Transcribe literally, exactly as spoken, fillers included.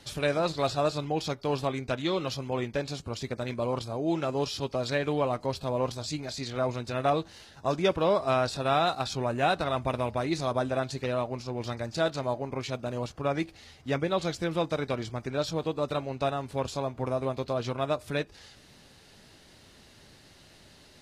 Fredes, glaçades en molts sectors de l'interior, no són molt intenses, però sí que tenim valors de un a dos sota zero, a la costa valors de cinc a sis graus en general. El dia, però, eh, serà assolellat a gran part del país. A la Vall d'Aran sí que hi ha alguns núvols enganxats, amb algun ruixat de neu esporàdic, i amb vent als extrems del territori. Es mantindrà sobretot la tramuntana amb força a l'Empordà durant tota la jornada, fred